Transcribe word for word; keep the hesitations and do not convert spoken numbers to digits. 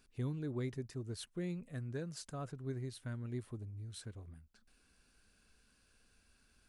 He only waited till the spring and then started with his family for the new settlement.